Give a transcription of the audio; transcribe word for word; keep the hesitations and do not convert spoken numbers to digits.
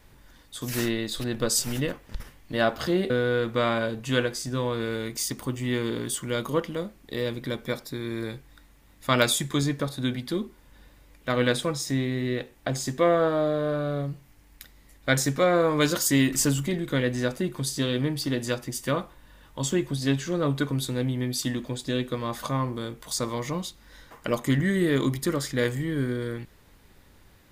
sur des, sur des bases similaires. Mais après, euh, bah, dû à l'accident euh, qui s'est produit euh, sous la grotte, là, et avec la perte, euh, enfin la supposée perte d'Obito, la relation, elle s'est, elle s'est pas, enfin, elle s'est pas, on va dire que c'est Sasuke, lui, quand il a déserté, il considérait, même s'il a déserté, et cetera, en soi, il considérait toujours Naruto comme son ami, même s'il le considérait comme un frein bah, pour sa vengeance. Alors que lui, Obito, lorsqu'il a vu, euh,